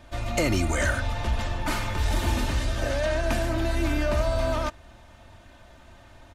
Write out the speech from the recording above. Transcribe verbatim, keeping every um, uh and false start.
anywhere.